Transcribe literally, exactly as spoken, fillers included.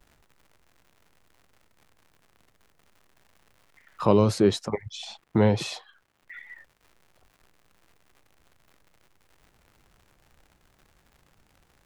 خلاص قشطة، ماشي ماشي.